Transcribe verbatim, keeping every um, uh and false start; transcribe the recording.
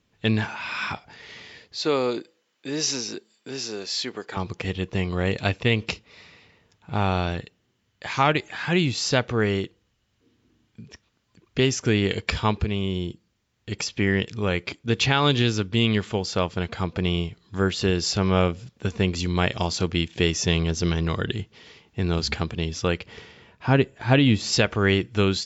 And how, so this is this is a super complicated thing, right? I think uh, how do how do you separate basically a company experience, like the challenges of being your full self in a company versus some of the things you might also be facing as a minority in those companies? Like how do how do you separate those